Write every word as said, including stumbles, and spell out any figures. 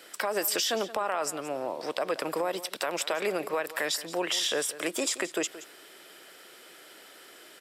сказать совершенно по-разному вот об этом говорить, потому что Алина говорит, конечно, больше с политической точки